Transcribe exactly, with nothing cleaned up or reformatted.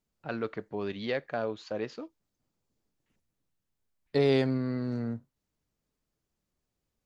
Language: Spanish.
a lo que podría causar eso. Em,